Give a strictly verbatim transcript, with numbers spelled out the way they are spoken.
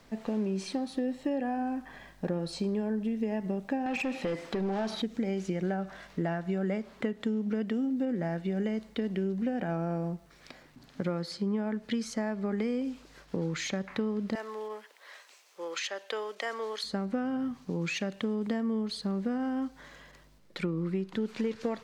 La commission se fera, rossignol du verbe cage, faites-moi ce plaisir-là. La violette double double, la violette doublera. Rossignol prit sa volée au château d'amour. Au château d'amour s'en va, au château d'amour s'en va. Trouvez toutes les portes